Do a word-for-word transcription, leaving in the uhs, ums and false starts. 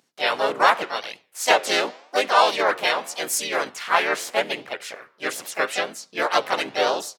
Download Rocket Money. Step two, link all your accounts and see your entire spending picture. Your subscriptions, your upcoming bills,